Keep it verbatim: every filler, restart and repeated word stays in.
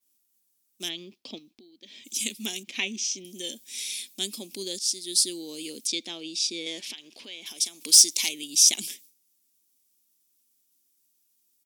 蛮恐怖的，也蛮开心的。蛮恐怖的是，就是我有接到一些反馈，好像不是太理想。